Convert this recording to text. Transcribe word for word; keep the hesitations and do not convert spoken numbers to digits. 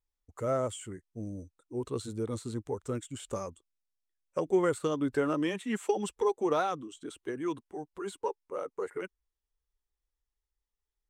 o Cássio e com outras lideranças importantes do Estado. Então, conversando internamente, e fomos procurados nesse período por, por praticamente